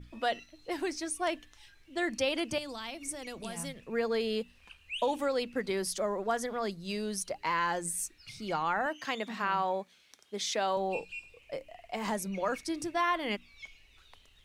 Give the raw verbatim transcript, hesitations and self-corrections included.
but it was just like their day-to-day lives, and it wasn't yeah. really overly produced, or it wasn't really used as P R, kind of uh-huh. how the show has morphed into that. And it